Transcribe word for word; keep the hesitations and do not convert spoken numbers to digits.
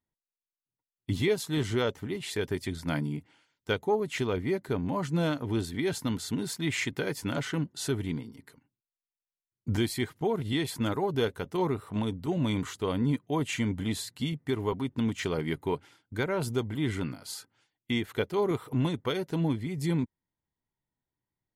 Если же отвлечься от этих знаний, такого человека можно в известном смысле считать нашим современником. До сих пор есть народы, о которых мы думаем, что они очень близки первобытному человеку, гораздо ближе нас, и в которых мы поэтому видим